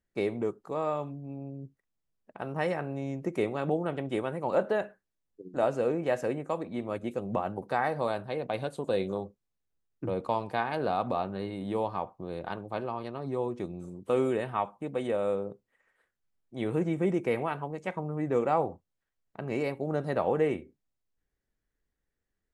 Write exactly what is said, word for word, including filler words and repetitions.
kiệm được có anh thấy anh tiết kiệm bốn năm trăm triệu anh thấy còn ít á. Lỡ sử giả sử như có việc gì mà chỉ cần bệnh một cái thôi anh thấy là bay hết số tiền luôn. Rồi con cái lỡ bệnh thì vô học rồi anh cũng phải lo cho nó vô trường tư để học, chứ bây giờ nhiều thứ chi phí đi kèm quá anh không chắc không đi được đâu. Anh nghĩ em cũng nên thay đổi đi.